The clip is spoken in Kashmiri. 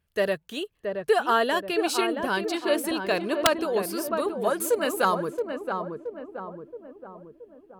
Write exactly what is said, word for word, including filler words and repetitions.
ترقی تہٕ اعلی کمیشن ڈھانچہٕ حٲصل کرنہٕ پتہٕ اوسُس بہٕ وولسنس آمت۔